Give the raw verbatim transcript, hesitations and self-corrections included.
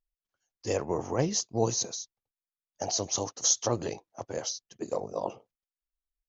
There were raised voices, and some sort of struggling appears to be going on.